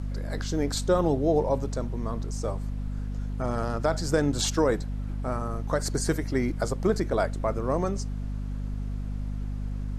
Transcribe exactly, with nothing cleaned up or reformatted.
actually an external wall of the Temple Mount itself. Uh, that is then destroyed, uh, quite specifically as a political act by the Romans.